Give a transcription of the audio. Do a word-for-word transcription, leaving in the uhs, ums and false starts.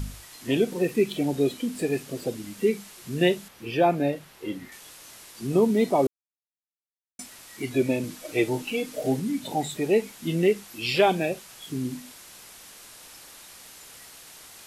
Mais le préfet qui endosse toutes ces responsabilités n'est jamais élu. Nommé par le et de même révoqué, promu, transféré, il n'est jamais soumis.